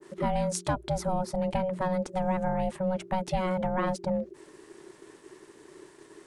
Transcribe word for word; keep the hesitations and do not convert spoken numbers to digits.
Valiant stopped his horse and again fell into the reverie from which Bertier had aroused him.